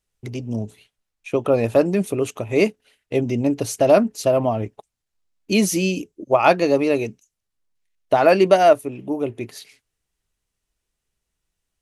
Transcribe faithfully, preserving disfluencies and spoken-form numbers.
جديد نوفي. شكرا يا فندم، فلوسك اهي. امضي ان انت استلمت. سلام عليكم. ايزي وحاجه جميله جدا. تعالى لي بقى في الجوجل بيكسل.